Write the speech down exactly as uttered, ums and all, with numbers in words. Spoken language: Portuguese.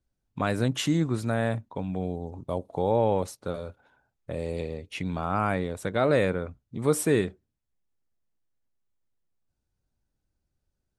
mais antigos, né? Como Gal Costa, eh, Tim Maia, essa galera. E você?